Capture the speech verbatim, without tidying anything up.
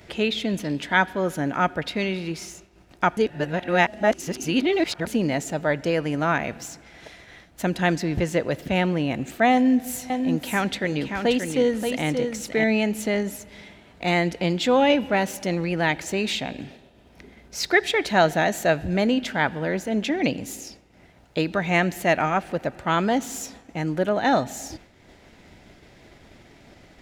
Vacations and travels and opportunities, opportunities of our daily lives. Sometimes we visit with family and friends, encounter new places and experiences, and enjoy rest and relaxation. Scripture tells us of many travelers and journeys. Abraham set off with a promise and little else.